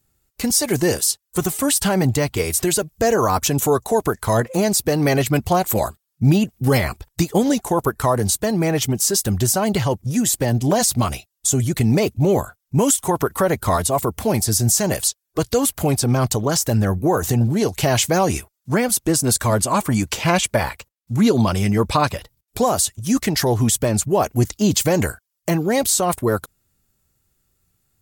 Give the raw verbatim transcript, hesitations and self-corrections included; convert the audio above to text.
Consider this. For the first time in decades, there's a better option for a corporate card and spend management platform. Meet Ramp, the only corporate card and spend management system designed to help you spend less money so you can make more. Most corporate credit cards offer points as incentives, but those points amount to less than their worth in real cash value. Ramp's business cards offer you cash back, real money in your pocket. Plus, you control who spends what with each vendor. And Ramp's software